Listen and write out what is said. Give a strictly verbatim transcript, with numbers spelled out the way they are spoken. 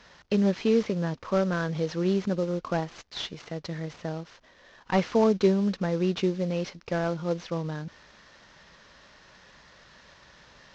"In refusing that poor man his reasonable request," she said to herself, "I foredoomed my rejuvenated girlhood's romance."